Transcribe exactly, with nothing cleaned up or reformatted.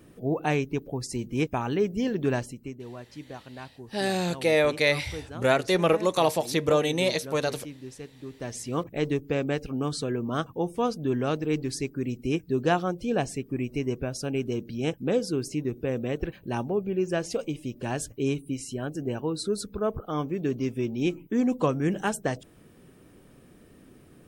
a été procédé par l'édile de la cité de Ouachi Bernard Kofi. Oke oke. Berarti menurut lo kalau Foxy Brown ini eksploitatif. De cette dotation est de permettre non seulement aux forces de l'ordre et de sécurité de garantir la sécurité des personnes et des biens, mais aussi de permettre la mobilisation efficace et efficiente des ressources propres en vue de devenir une commune à statut.